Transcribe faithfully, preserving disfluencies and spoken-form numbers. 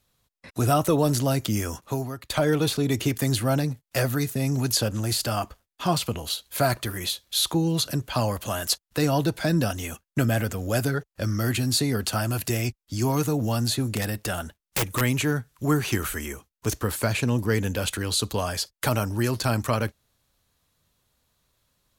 Without the ones like you, who work tirelessly to keep things running, everything would suddenly stop. Hospitals, factories, schools, and power plants, they all depend on you. No matter the weather, emergency, or time of day, you're the ones who get it done. At Grainger, we're here for you. With professional-grade industrial supplies, count on real-time product